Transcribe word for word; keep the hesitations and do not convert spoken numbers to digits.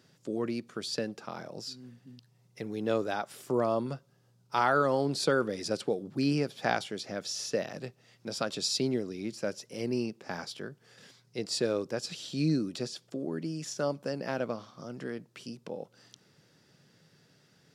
forty percentiles. Mm-hmm. And we know that from our own surveys. That's what we as pastors have said. And that's not just senior leads. That's any pastor. And so that's a huge. That's forty-something out of one hundred people.